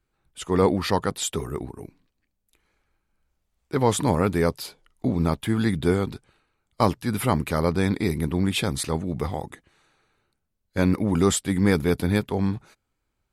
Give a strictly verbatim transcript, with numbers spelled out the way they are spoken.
skulle ha orsakat större oro. Det var snarare det att onaturlig död alltid framkallade en egendomlig känsla av obehag. En olustig medvetenhet om